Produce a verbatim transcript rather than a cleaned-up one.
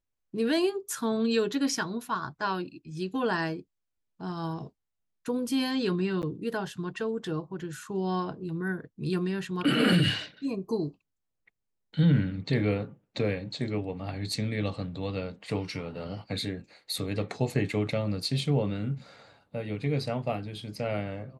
你们从有这个想法到移过来，呃，中间有没有遇到什么周折，或者说有没有有没有什么变变故？嗯，这个对，这个我们还是经历了很多的周折的，还是所谓的颇费周章的。其实我们呃有这个想法，就是在